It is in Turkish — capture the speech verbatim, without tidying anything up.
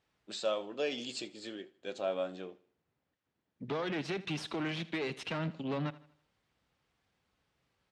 Mesela burada ilgi çekici bir detay bence bu. Böylece psikolojik bir etken kullanarak